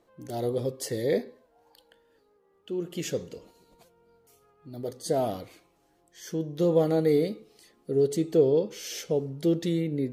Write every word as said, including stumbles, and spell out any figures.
দারোগা হচ্ছে তুর্কি শব্দ। নাম্বার চার, শুদ্ধ বানানে রচিত শব্দটি